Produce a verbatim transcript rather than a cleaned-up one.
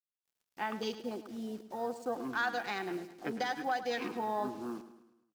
and they can eat also other animals, and that's why they're called